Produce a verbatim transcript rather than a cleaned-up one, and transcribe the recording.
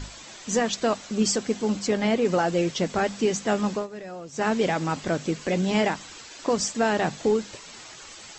Zašto visoki funkcioneri vladajuće partije stalno govore o zavirama protiv premijera? Ko stvara kult